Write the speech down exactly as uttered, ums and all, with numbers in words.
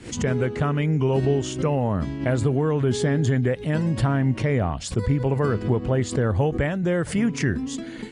and the coming global storm. As the world descends into end-time chaos, the people of Earth will place their hope and their futures